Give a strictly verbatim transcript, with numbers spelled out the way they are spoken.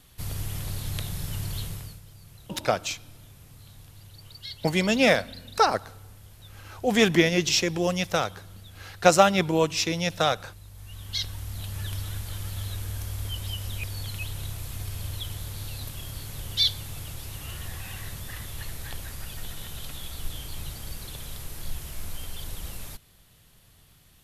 Spotkać. Mówimy nie. Tak. Uwielbienie dzisiaj było nie tak. Kazanie było dzisiaj nie tak.